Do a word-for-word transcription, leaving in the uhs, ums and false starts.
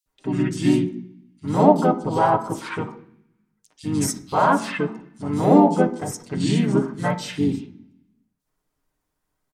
Людей много плакавших и не спавших много тоскливых ночей.